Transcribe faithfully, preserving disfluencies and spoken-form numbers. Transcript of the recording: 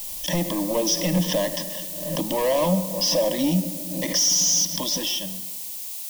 paper was in effect the Burao Sari Exposition.